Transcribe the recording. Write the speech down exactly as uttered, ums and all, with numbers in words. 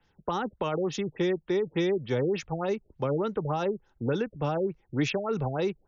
પાંચ પાડોશી છે તે છે જયેશભાઈ, બળવંતભાઈ, લલિતભાઈ, વિશાલભાઈ,